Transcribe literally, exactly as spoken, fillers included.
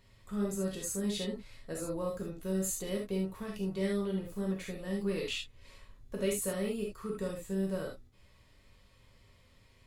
Crimes legislation as a welcome first step in cracking down on inflammatory language, but they say it could go further.